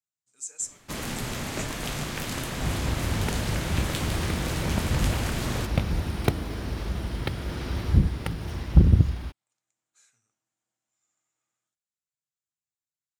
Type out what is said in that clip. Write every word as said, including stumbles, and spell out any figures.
Das erste Mal.